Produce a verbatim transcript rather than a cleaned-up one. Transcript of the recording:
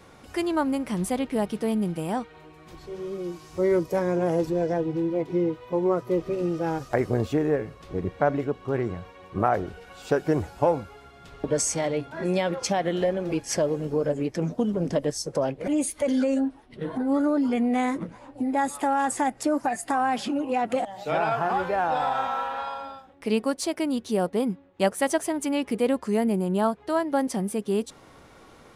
끊임없는 감사를 표하기도 했는데요. 목욕탕 하나 해줘가지고 이렇게 고맙게 드린다. I consider the Republic of Korea my second home. ደስ ያለኝ እኛ ብቻ አይደለንም፣ ቤተሰብም ጎረቤትም ሁሉም ተደስተዋል። ይስጥልኝ ሙሉልና እንዳስተዋሳችሁ አስተዋሽ ያገ 그리고 최근 이 기업은 역사적 상징을 그대로 구현해내며 또 한 번 전 세계에